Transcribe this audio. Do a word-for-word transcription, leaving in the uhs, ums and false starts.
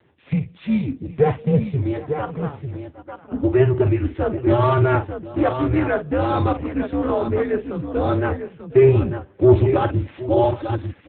sentir o pertencimento da classe. O governo Camilo Santana e a primeira-dama, a professora Amélia Santana, têm conjugado esforços